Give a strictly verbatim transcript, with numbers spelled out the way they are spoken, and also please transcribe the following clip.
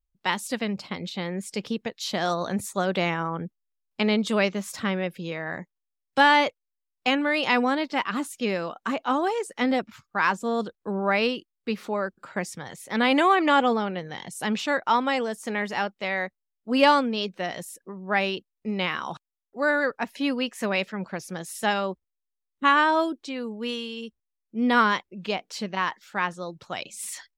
best of intentions to keep it chill and slow down and enjoy this time of year. But Anne-Marie, I wanted to ask you, I always end up frazzled right before Christmas. And I know I'm not alone in this. I'm sure all my listeners out there, we all need this right now. We're a few weeks away from Christmas. So how do we not get to that frazzled place?